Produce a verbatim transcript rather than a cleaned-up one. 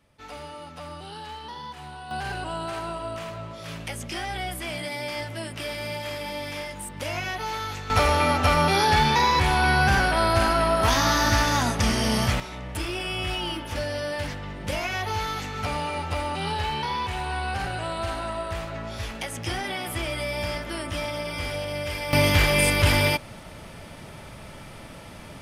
As good as it ever gets, better, oh, oh, wilder, deeper, better, oh, oh, as good as it ever gets.